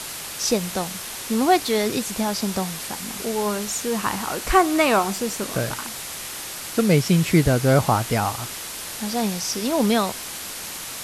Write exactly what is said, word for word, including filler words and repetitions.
限动，你们会觉得一直跳限动很烦吗？我是还好，看内容是什么吧。就没兴趣的就会滑掉啊。好像也是，因为我没有